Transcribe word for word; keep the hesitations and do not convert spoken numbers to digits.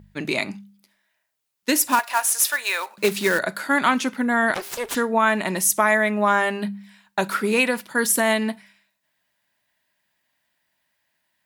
human being. This podcast is for you if you're a current entrepreneur, a future one, an aspiring one, a creative person.